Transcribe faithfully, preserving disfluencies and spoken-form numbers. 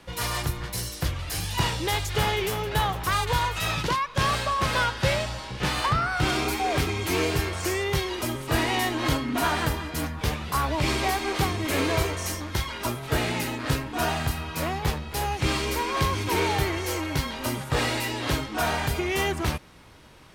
Next day you'll know I was back up on my feet. Oh, he's a friend of mine. I want everybody to know a friend of mine. Yeah, he's a friend of mine. He's a